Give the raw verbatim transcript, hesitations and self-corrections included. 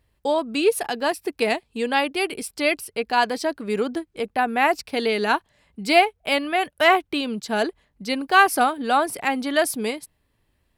ओ बीस अगस्तकेँ United states एकादशक विरुद्ध एकटा मैच खेलयलाह जे एनमेन वैह टीम छल जिनकासँ लॉस एंजिल्समे